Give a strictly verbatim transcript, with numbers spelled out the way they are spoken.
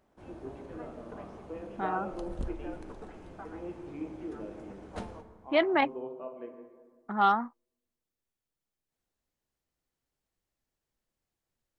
हाँ यार मैं। हाँ